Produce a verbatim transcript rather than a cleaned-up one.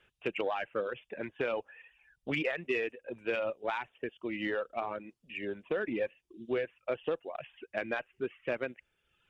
to July first. And so we ended the last fiscal year on June thirtieth with a surplus, and that's the seventh